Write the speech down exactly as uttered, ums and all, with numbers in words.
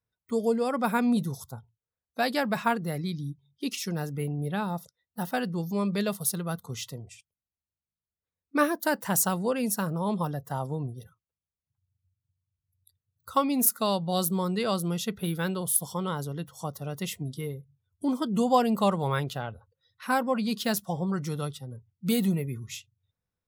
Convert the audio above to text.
دوقلوها رو به هم میدوختن و اگر به هر دلیلی یکیشون از بین میرفت، نفر دومم بلافاصله باید کشته میشد. من حتی تصور این صحنه هم حالت تهوع میگیرم. کامینسکا بازمانده آزمایش پیوند استخوان و عضله تو خاطراتش میگه اونها دو بار این کار رو با من کردن. هر بار یکی از پاهام رو جدا کردن بدون بیهوشی.